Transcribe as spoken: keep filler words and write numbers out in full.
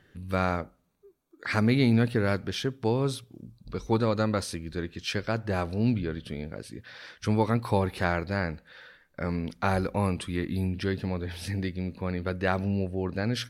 و همه اینا که رد بشه باز به خود آدم بستگی داره که چقدر دووم بیاری تو این قضیه. چون واقعا کار کردن الان توی این جایی که ما داریم زندگی میکنیم و دووم آوردنش